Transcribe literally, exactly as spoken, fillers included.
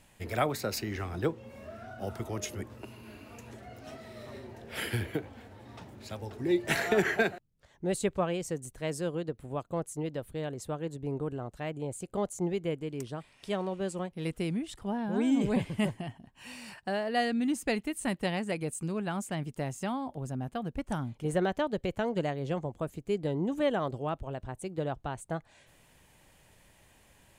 Et grâce à ces gens-là, on peut continuer. Ça va couler. Monsieur Poirier se dit très heureux de pouvoir continuer d'offrir les soirées du bingo de l'entraide et ainsi continuer d'aider les gens qui en ont besoin. Il était ému, je crois. Hein? Oui. oui. euh, la municipalité de Sainte-Thérèse à Gatineau lance l'invitation aux amateurs de pétanque. Les amateurs de pétanque de la région vont profiter d'un nouvel endroit pour la pratique de leur passe-temps.